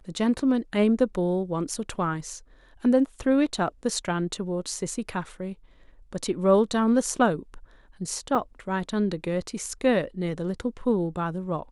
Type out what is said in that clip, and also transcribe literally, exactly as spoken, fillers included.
The gentleman aimed the ball once or twice, and then threw it up the strand towards Sissy Caffrey, but it rolled down the slope and stopped right under Gertie's skirt near the little pool by the rock.